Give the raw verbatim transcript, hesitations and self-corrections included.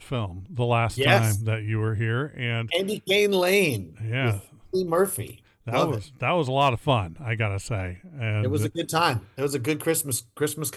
film the last yes. time that you were here, and Candy Cane Lane. Yeah, with Eddie Murphy. That Love was it. that was a lot of fun, I gotta say. And it was a good time. It was a good Christmas Christmas